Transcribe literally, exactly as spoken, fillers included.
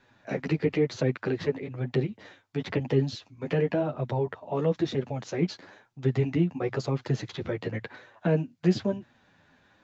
aggregated site collection inventory, which contains metadata about all of the SharePoint sites within the Microsoft three sixty-five tenant. And this one